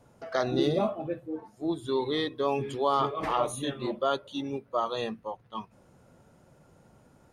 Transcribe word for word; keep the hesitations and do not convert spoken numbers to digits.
Chaque année, vous aurez donc droit à ce débat qui nous paraît important.